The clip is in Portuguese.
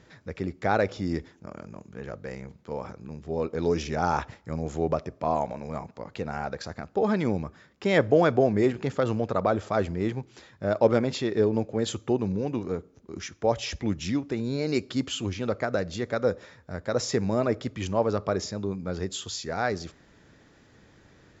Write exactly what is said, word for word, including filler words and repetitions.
daquele cara que, não, não, veja bem, porra, não vou elogiar, eu não vou bater palma, não, não porra, que nada, que sacanagem. Porra nenhuma. Quem é bom é bom mesmo, quem faz um bom trabalho faz mesmo. É, obviamente eu não conheço todo mundo, o esporte explodiu, tem N equipes surgindo a cada dia, a cada, a cada semana, equipes novas aparecendo nas redes sociais e